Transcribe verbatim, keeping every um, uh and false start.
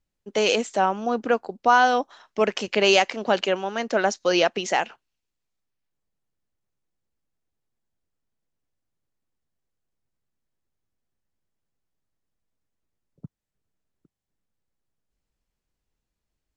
Estaba muy preocupado porque creía que en cualquier momento las podía pisar.